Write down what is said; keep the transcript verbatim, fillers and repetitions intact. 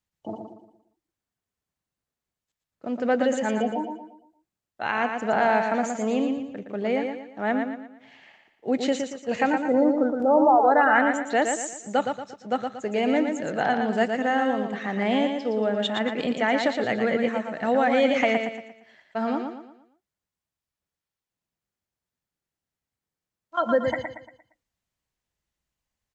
كنت بدرس هندسة، فقعدت بقى خمس سنين في الكلية. تمام. which is الخمس سنين كلهم عبارة عن ستريس، ضغط ضغط جامد بقى، مذاكرة وامتحانات ومش عارف ايه. انت عايشة في الأجواء دي حرفيا، هو هي دي حياتك. فاهمة؟ اه بتح-